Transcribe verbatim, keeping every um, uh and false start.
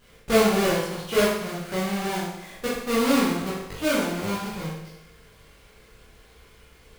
Their voice was joking and friendly, but for me, the pale antidote.